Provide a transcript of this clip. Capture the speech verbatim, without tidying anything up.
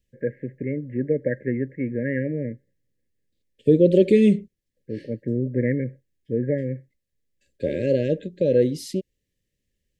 Até surpreendido, até acredito que ganhamos, mano. Foi contra quem? Foi contra o Grêmio, dois a um. Caraca, cara, aí sim.